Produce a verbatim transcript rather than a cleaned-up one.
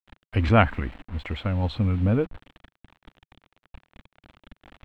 Exactly, Mister Samuelson admitted.